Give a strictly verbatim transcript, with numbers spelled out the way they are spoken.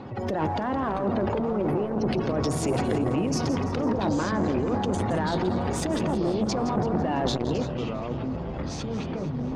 Tratar a alta como um evento que pode ser previsto, programado e orquestrado, certamente é uma abordagem.